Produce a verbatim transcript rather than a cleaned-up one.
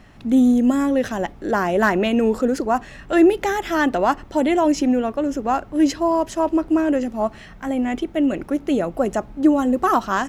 ดีมากเลยค่ะหลายหลายเมนูคือรู้สึกว่าเอ้ยไม่กล้าทานแต่ว่าพอได้ลองชิมดูเราก็รู้สึกว่าเฮ้ยชอบชอบมากๆโดยเฉพาะอะไรนะที่เป็นเหมือนก๋วยเตี๋ยวก๋วยจับยวนหรือเปล่าคะ